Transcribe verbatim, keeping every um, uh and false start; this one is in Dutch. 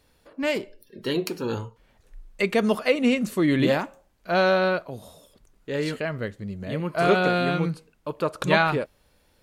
Nee. Ik denk het wel. Ik heb nog één hint voor jullie. Ja? Uh, oh, ja, je, het scherm werkt me niet mee. Je moet drukken. Um, je moet op dat knopje. Ja.